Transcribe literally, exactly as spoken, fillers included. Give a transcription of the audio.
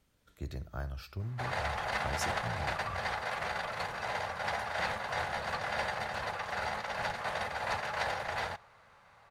Geht in einer Stunde und dreißig Minuten.